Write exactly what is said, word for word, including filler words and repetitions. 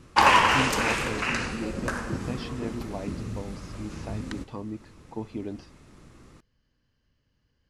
These methods make a stationary light pulse inside the atomic coherent.